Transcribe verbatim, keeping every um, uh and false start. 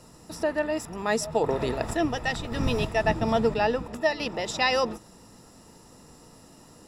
Stedele mai sporurile. Sâmbătă și duminica, dacă mă duc la lucru, dă liber și ai opt